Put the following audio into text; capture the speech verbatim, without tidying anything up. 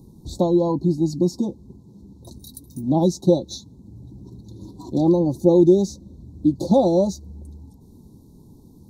Start you out with a piece of this biscuit. Nice catch. And I'm not going to throw this because